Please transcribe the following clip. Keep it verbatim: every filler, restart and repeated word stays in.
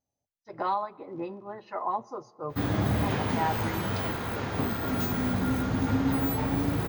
Tagalog and English are also spoken at formal gatherings and churches.